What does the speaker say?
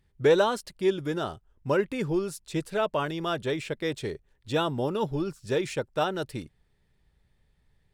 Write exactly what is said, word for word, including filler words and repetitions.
Ballast kill વિના, multihulls છીછરા પાણીમાં જઈ શકે છે જ્યાં મોનોહુલ્સ જઈ શકતા નથી.